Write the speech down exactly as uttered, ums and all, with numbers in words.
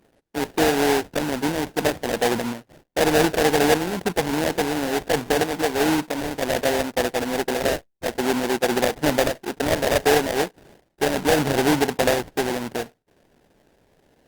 उसके वो कम होती ना, उसके बाद चला था एकदम में। और वही करकड़ नहीं थी टहनियाँ कर रही है, इसका जड़ मतलब वही समय चला था एकदम करकड़। मेरे को लग रहा है ऐसे भी मेरे ऊपर गिरा, इतना बड़ा इतना बड़ा पेड़ है वो, तो मतलब घर भी गिर पड़ा उसके वजह से।